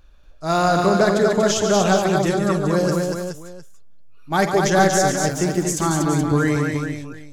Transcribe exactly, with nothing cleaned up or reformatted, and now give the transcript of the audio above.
Uh, going back to your question about having dinner with Michael Jackson, I think it's time we bring